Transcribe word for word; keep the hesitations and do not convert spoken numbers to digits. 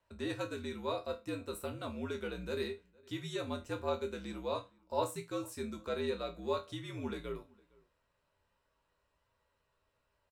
ದೇಹದಲ್ಲಿರುವ ಅತ್ಯಂತ ಸಣ್ಣ ಮೂಳೆಗಳೆಂದರೆ ಕಿವಿಯ ಮಧ್ಯಭಾಗದಲ್ಲಿರುವ ಆಸಿಕಲ್ಸ್ ಎಂದು ಕರೆಯಲಾಗುವ ಕಿವಿ ಮೂಳೆಗಳು.